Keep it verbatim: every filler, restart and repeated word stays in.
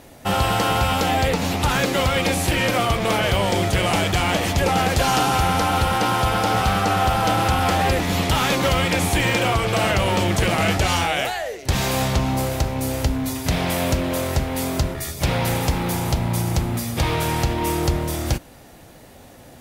I, I'm going to sit on my own till I die, till I die. I'm going to sit on my own till I die.